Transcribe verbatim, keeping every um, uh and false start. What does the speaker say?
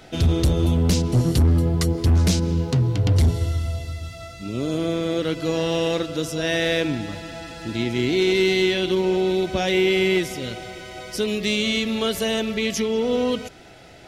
Meregordesem di via do paese, sentimos sempre giù